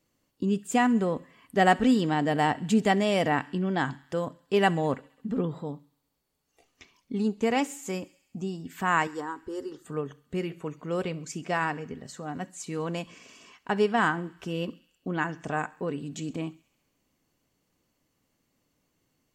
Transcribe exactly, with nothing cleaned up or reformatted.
iniziando dalla prima, dalla gita nera in un atto e l'amor brujo. L'interesse di Falla per il, fol- per il folklore musicale della sua nazione aveva anche un'altra origine.